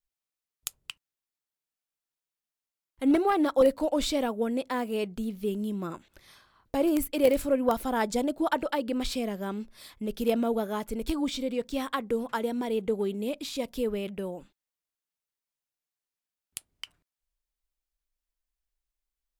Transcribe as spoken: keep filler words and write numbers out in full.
Nĩ mwena ũrĩkũ ũceragwo nĩ agendi thĩ ng'ima? Paris ĩrĩa ĩrĩ bũrũri wa Faranja nĩkuo andũ aingĩ maceraga, nĩ kĩrĩa maugaga atĩ nĩ kĩgucĩrĩrio kĩa andũ arĩa marĩ ndũgũ-inĩ cia kĩwendo.